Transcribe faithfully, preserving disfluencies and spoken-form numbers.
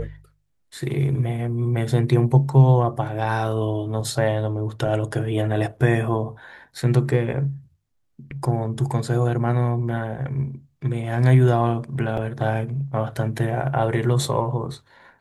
Sí, me, me sentía un poco apagado, no sé, no me gustaba lo que veía en el espejo. Siento que con tus consejos, hermano, me, ha- me han ayudado, la verdad, a bastante a abrir los ojos.